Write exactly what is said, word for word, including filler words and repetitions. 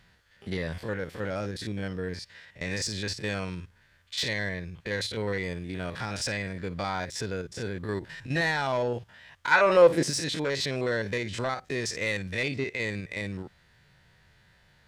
Yeah. For the for the other two members, and this is just them sharing their story and, you know, kind of saying goodbye to the to the group. Now, I don't know if it's a situation where they dropped this and they did and and